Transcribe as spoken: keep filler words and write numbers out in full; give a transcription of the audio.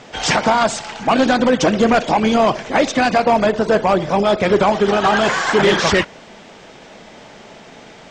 Sakas, mana jangan beri janji mana Tomio, guys kena jatuh, mereka saya bawa kau nggak kayak jauh tu mana nama, tu dia shit.